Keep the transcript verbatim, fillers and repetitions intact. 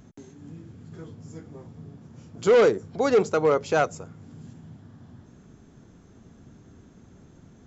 джой будем с тобой общаться